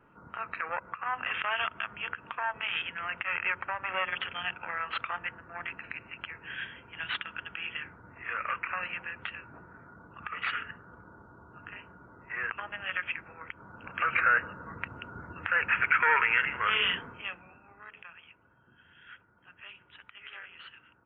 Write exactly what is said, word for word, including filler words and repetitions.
Okay, well, call me. If I don't, um, you can call me. You know, like either call me later tonight, or else call me in the morning if you think you're, you know, still going to be there. Yeah. I'll call you then too. Okay. Okay. Okay. Yeah. Call me later if you're bored. Okay. Thanks for calling anyway. Yeah. Yeah.